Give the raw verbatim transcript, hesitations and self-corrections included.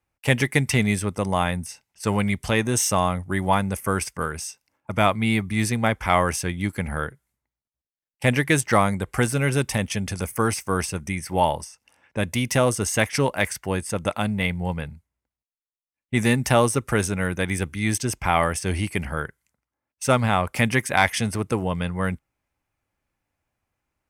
Kendrick continues with the lines, "So when you play this song, rewind the first verse, about me abusing my power so you can hurt." Kendrick is drawing the prisoner's attention to the first verse of These Walls, that details the sexual exploits of the unnamed woman. He then tells the prisoner that he's abused his power so he can hurt. Somehow, Kendrick's actions with the woman were